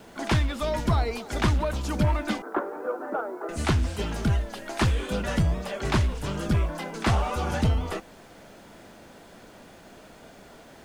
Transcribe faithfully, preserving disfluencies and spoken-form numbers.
Everything is alright to do what you wanna do.